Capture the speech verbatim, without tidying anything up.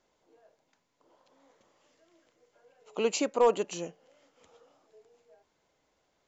включи продиджи